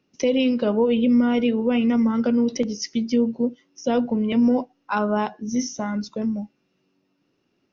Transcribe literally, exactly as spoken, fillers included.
Minisiteri y'Ingabo, iy'Imari, Ububanyi n'Amahanga n'Ubutegetsi bw'Igihugu zagumyemo abazisanzwemo.